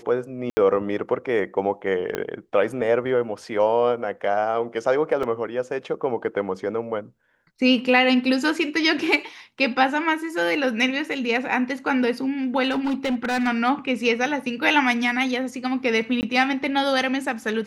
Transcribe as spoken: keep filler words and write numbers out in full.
puedes ni dormir porque como que traes nervio, emoción acá, aunque es algo que a lo mejor ya has hecho, como que te emociona un buen. Sí, claro, incluso siento yo que, que pasa más eso de los nervios el día antes cuando es un vuelo muy temprano, ¿no? Que si es a las cinco de la mañana ya es así como que definitivamente no duermes absolutamente